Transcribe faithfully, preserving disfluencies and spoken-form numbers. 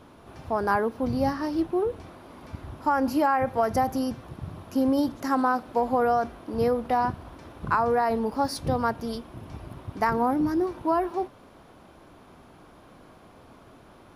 সোণাৰু ফুলীয়া হাঁহিবোৰ সন্ধিয়াৰ প্ৰজাতিত ধিমিক ধামাক পোহৰত নেওতা আওৰাই মুখস্থ মাতি ডাঙৰ মানুহ হোৱাৰ